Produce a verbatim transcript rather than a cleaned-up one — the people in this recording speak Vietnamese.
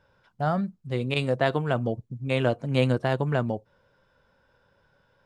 Đó thì nghe người ta cũng là một nghe lời nghe người ta cũng là một